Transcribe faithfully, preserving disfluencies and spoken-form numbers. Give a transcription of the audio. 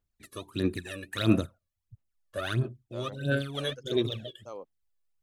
تيك توك، لينكد ان، الكلام ده. تمام و... ونبدا ونبدا نجرب نظبطها سوا.